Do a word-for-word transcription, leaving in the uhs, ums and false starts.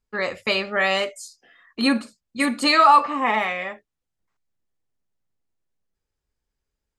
favorite. You you do? Okay.